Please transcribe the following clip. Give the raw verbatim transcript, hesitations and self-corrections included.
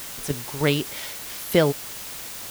It's a great fill.